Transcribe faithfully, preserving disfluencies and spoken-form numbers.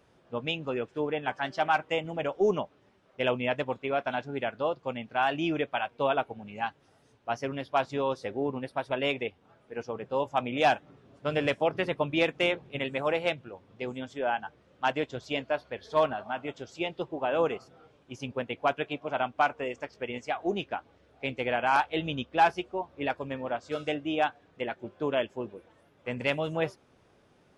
domingo de octubre en la cancha Marte número uno de la Unidad Deportiva Atanasio Girardot, con entrada libre para toda la comunidad. Va a ser un espacio seguro, un espacio alegre, pero sobre todo familiar, donde el deporte se convierte en el mejor ejemplo de unión ciudadana. Más de ochocientas personas, más de ochocientos jugadores y cincuenta y cuatro equipos harán parte de esta experiencia única que integrará el miniclásico y la conmemoración del Día de la Cultura del Fútbol. Tendremos muestras